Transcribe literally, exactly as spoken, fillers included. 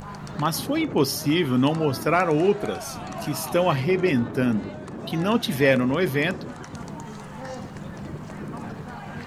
Mas foi impossível não mostrar outras que estão arrebentando, que não tiveram no evento.